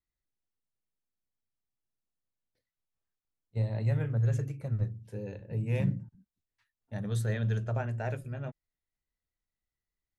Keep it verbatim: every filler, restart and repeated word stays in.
يا ايام المدرسه دي كانت آه، ايام. يعني بص، ايام المدرسه طبعا انت عارف ان انا